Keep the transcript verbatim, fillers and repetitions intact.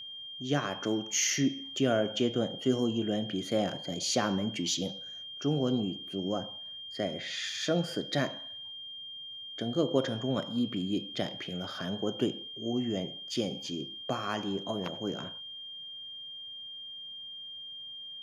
亚洲区第二阶段最后一轮比赛啊，在厦门举行。中国女足啊，在生死战整个过程中啊，一比一战平了韩国队，无缘晋级巴黎奥运会啊。